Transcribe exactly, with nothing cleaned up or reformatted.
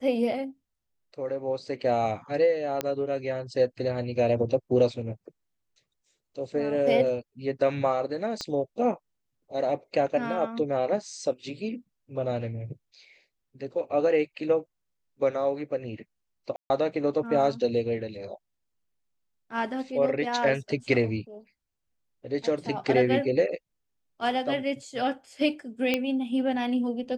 सही है। थोड़े बहुत से क्या। अरे आधा अधूरा ज्ञान सेहत के लिए हानिकारक होता है, पूरा सुनो। तो फिर हाँ फिर। अ, ये दम मार देना स्मोक का। और अब क्या करना, अब हाँ। तुम्हें आना सब्जी की बनाने में। देखो अगर एक किलो बनाओगी पनीर, तो आधा किलो तो प्याज हाँ। डलेगा ही डलेगा। आधा किलो फॉर रिच एंड प्याज, थिक अच्छा ग्रेवी। ओके। रिच और अच्छा, थिक और ग्रेवी अगर के लिए और अगर तब। रिच और थिक ग्रेवी नहीं बनानी होगी तो